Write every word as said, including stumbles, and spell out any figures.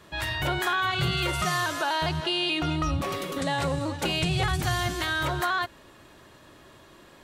सबकी